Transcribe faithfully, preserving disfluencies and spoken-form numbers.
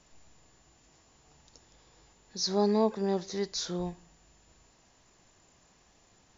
звонок мертвецу